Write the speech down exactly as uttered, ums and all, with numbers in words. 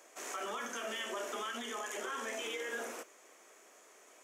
convert करने हैं वर्तमान में जो हमारे ना मटेरियल